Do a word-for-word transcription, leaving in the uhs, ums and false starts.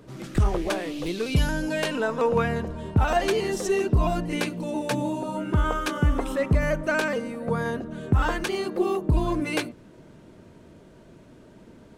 Can't wait. Nilu yanga in love when I see koti kuma nihleketa when ani kukumi